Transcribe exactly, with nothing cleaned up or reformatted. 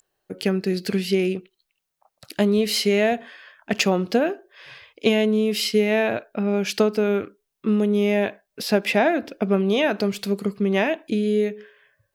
кем-то из друзей, они все о чем-то, и они все э, что-то мне сообщают обо мне, о том, что вокруг меня, и